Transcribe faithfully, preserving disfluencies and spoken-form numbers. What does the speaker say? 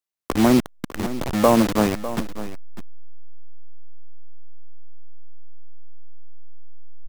المايند بقى وانا صغير